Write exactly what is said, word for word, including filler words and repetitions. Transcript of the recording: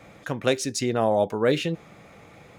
complexity in our operation.